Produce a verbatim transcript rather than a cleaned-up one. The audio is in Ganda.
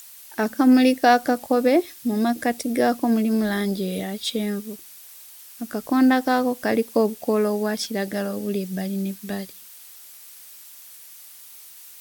Akamuli ka kakobe mu makkati gaako mulimu langi eya kyenvu. Akakonda kaako kaliko obukoola obwa kiragala obuli ebbali n'ebbali.